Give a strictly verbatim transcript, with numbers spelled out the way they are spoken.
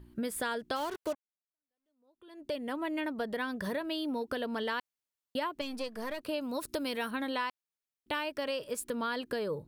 मिसाल तौर कुटुंब मोकलुनि ते न वञण बदिरां घर में ई मोकल मल्हाए या पंहिंजे घर खे मुफ़्त में रहण लाइ मटाए करे इस्तेमालु कयो।